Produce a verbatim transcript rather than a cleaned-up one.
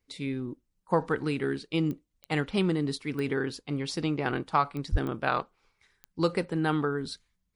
to corporate leaders, in entertainment industry leaders, and you're sitting down and talking to them about, look at the numbers,